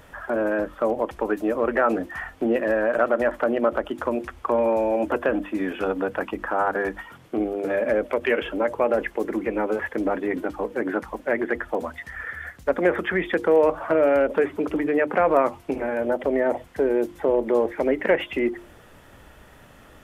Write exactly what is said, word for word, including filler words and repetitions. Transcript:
są odpowiednie organy. Nie, Rada Miasta nie ma takiej kompetencji, żeby takie kary po pierwsze nakładać, po drugie nawet tym bardziej egzekwować. Natomiast oczywiście to, to jest z punktu widzenia prawa, natomiast co do samej treści,